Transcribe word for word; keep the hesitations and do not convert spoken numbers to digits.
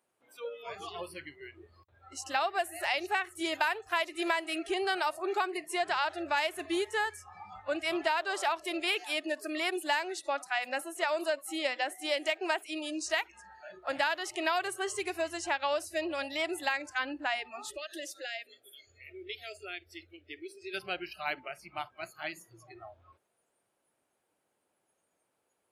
So also außergewöhnlich. Ich glaube, es ist einfach die Bandbreite, die man den Kindern auf unkomplizierte Art und Weise bietet und eben dadurch auch den Weg ebnet zum lebenslangen Sporttreiben. Das ist ja unser Ziel, dass die entdecken, was in ihnen steckt und dadurch genau das Richtige für sich herausfinden und lebenslang dranbleiben und sportlich bleiben. Wenn du nicht aus Leipzig kommst, müssen Sie das mal beschreiben, was Sie macht. Was heißt das genau?